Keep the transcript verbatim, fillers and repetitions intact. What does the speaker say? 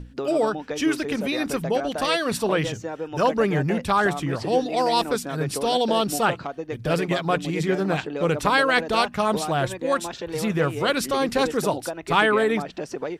Or choose the convenience of mobile tire installation. They'll bring your new tires to your home or office and install them on site. It doesn't get much easier than that. Go to TireRack dot com slash sports to see their Vredestein test results, tire ratings,